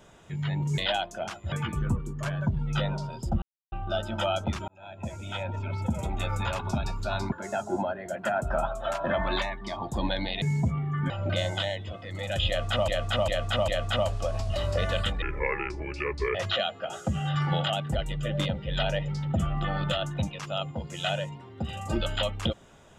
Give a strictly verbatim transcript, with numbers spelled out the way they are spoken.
and Sayaka, cancers. Lajawab, you do not have the answers. तुम जैसे अफगानिस्तान में डाकू मारेगा डाका. रब लैब क्या हुक्म है मेरे? गैंगलैंड होते मेरा शेयर प्रॉपर. इधर तुम है चाका. वो हाथ काटे फिर भी हम खिला रहे. तू उदास इनके सांप को खिला रहे. Who the fuck